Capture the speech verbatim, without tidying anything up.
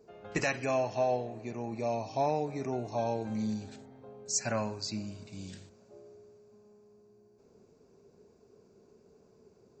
به دریاهای رویاهای روحانی سرازیری.